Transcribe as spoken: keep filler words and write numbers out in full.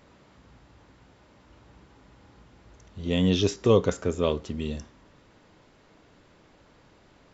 я не жестоко сказал тебе